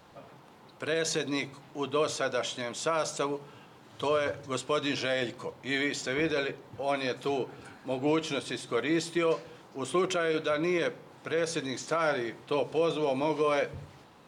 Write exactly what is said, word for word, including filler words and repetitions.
predsjednik u dosadašnjem sastavu, to je gospodin Željko. I vi ste vidjeli, on je tu mogućnost iskoristio. U slučaju da nije predsjednik stari to pozvao, mogao je